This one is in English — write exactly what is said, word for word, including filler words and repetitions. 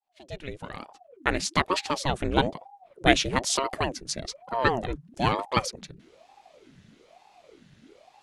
She did leave Ireland, and established herself in London, where she had some acquaintances, among them the Earl of Blessington.